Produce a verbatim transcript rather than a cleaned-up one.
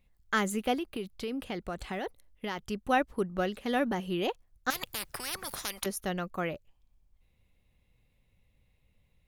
আজিকালি কৃত্ৰিম খেলপথাৰত ৰাতিপুৱাৰ ফুটবল খেলৰ বাহিৰে আন একোৱেই মোক সন্তুষ্ট নকৰে